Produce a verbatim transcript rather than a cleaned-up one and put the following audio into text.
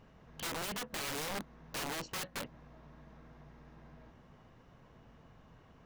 Give me the volume on this weapon.